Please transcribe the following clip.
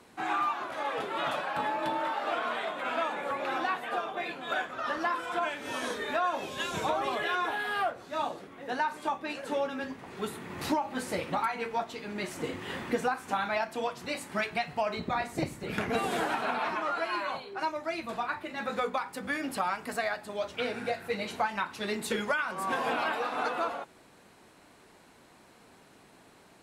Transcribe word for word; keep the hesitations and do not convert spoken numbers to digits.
The last top eight tournament was proper sick, but I didn't watch it and missed it. Because last time I had to watch this prick get bodied by Cystic. And I'm a raver, and I'm a raver, but I can never go back to Boomtown because I had to watch him get finished by Natural in two rounds.